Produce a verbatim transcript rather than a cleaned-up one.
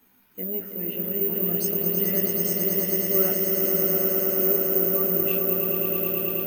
yamwifurije amahirwe masa mu byo yari ahisemo gukora nyuma yo kuva mu ishuri